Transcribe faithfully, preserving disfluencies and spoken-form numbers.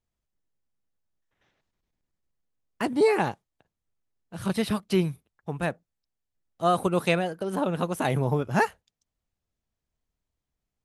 อันเนี้ยเขาจะช็อกจริงผมแบบเออคุณโอเคไหมก็ทำเขาก็ใส่หัวผมแบบฮะ